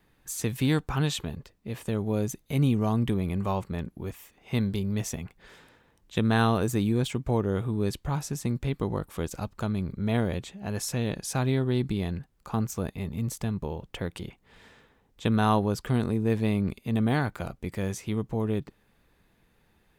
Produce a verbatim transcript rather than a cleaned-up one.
severe punishment if there was any wrongdoing involvement with him being missing. Jamal is a U S reporter who was processing paperwork for his upcoming marriage at a Saudi Arabian consulate in Istanbul, Turkey. Jamal was currently living in America because he reported